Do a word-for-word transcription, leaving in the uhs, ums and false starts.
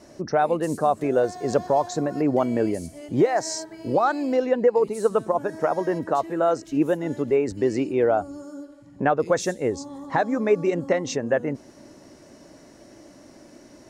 who traveled in kafilas is approximately one million. Yes, one million devotees of the Prophet traveled in kafilas even in today's busy era. Now the question is, have you made the intention that in